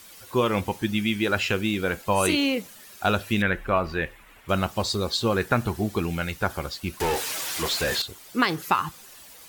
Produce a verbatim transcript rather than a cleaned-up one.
corre un po' più di vivi e lascia vivere, poi sì. alla fine le cose vanno a posto da sole, tanto comunque l'umanità farà schifo lo stesso. Ma infatti